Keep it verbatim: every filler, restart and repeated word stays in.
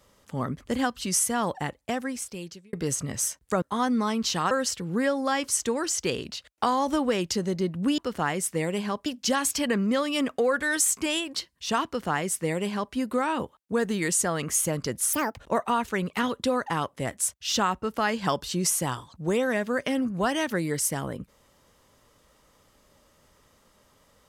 that helps you sell at every stage of your business. From online shop, first real-life store stage, all the way to the did we Shopify's there to help you just hit a million orders stage. Shopify's there to help you grow. Whether you're selling scented soap or offering outdoor outfits, Shopify helps you sell. Wherever and whatever you're selling.